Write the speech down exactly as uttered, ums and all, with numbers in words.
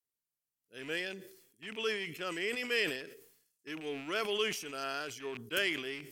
Amen? If you believe he can come any minute, it will revolutionize your daily